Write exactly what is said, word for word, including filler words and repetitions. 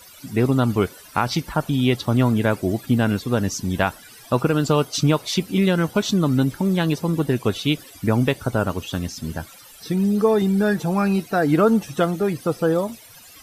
내로남불 아시타비의 전형이라고 비난을 쏟아냈습니다. 어, 그러면서 징역 십일 년을 훨씬 넘는 형량이 선고될 것이 명백하다라고 주장했습니다. 증거인멸 정황이 있다, 이런 주장도 있었어요?